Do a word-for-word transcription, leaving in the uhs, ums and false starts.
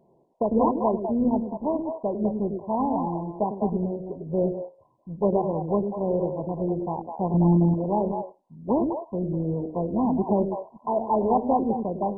But that way, you have support that you could call on that could make this, whatever workload or whatever you've got going on in your life, work for you right now. Because I, I love that you said that.